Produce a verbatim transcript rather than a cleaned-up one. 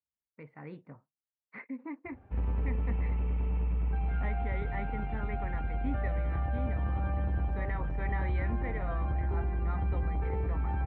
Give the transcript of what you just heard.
Pesadito. Hay que, hay, hay que entrarle con apetito, me imagino. Suena, suena bien, pero eh, no apto a cualquier estómago.